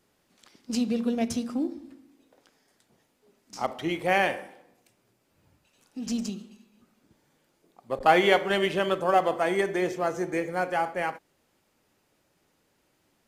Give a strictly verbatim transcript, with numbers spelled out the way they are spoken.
जी बिल्कुल, मैं ठीक हूँ। आप ठीक हैं? जी जी। बताइए, अपने विषय में थोड़ा बताइए, देशवासी देखना चाहते हैं आप।